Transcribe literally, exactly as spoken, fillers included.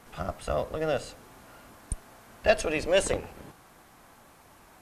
pops out. Look at this. That's what he's missing.